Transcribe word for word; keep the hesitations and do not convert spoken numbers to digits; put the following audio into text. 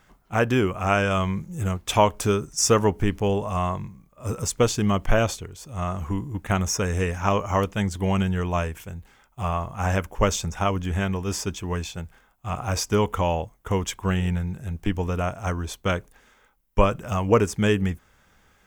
I do. I, um, you know, talk to several people, um, especially my pastors, uh, who, who kind of say, hey, how, how are things going in your life? And uh, I have questions. How would you handle this situation? Uh, I still call Coach Green and, and people that I, I respect. But uh, what it's made me